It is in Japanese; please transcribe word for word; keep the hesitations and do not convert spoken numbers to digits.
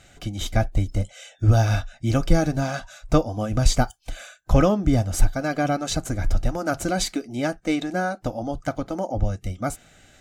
気に光っていて、うわぁ、色気あるなぁ、と思いました。コロンビアの魚柄のシャツがとても夏らしく似合っているなぁと思ったことも覚えています。